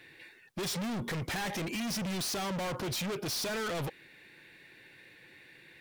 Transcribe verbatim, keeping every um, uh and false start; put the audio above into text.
This new, compact, and easy-to-use soundbar puts you at the center of